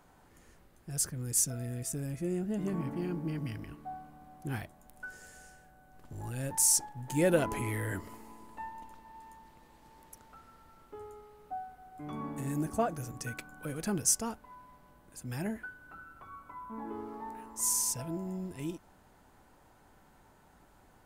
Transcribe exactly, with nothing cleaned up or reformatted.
That's gonna be silly. Alright. Let's get up here. And the clock doesn't tick. Wait, what time does it stop? Does it matter? Seven, eight?